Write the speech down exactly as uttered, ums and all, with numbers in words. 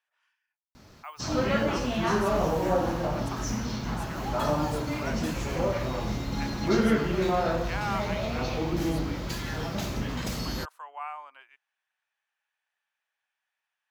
I was like, man, yeah, I I'm here for a while, and it,